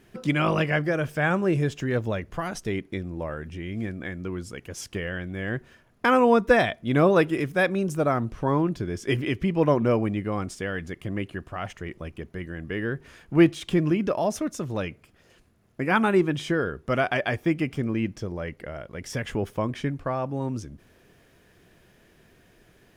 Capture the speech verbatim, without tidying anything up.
You know, like I've got a family history of like prostate enlarging and, and there was like a scare in there. I don't want that. You know, like if that means that I'm prone to this, if, if people don't know when you go on steroids, it can make your prostate like get bigger and bigger, which can lead to all sorts of like, like I'm not even sure, but I, I think it can lead to like, uh, like sexual function problems and